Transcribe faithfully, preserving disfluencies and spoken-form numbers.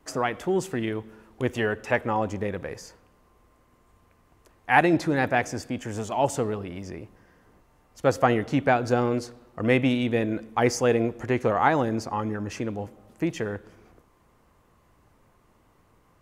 the right tools for you with your technology database. Adding two and a half axis features is also really easy. Specifying your keep out zones, or maybe even isolating particular islands on your machinable feature